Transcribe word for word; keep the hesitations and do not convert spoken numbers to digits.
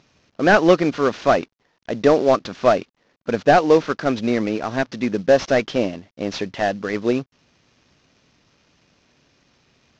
I'm not looking for a fight. I don't want to fight. But if that loafer comes near me, I'll have to do the best I can, answered Tad bravely.